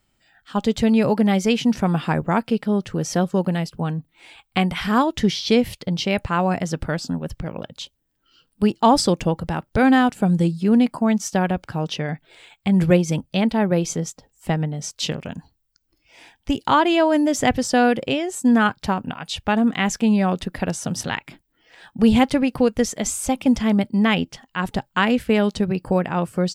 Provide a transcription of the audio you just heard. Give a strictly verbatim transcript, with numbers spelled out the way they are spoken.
how to turn your organization from a hierarchical to a self-organized one, and how to shift and share power as a person with privilege. We also talk about burnout from the unicorn startup culture and raising anti-racist feminist children. The audio in this episode is not top-notch, but I'm asking you all to cut us some slack. We had to record this a second time at night after I failed to record our first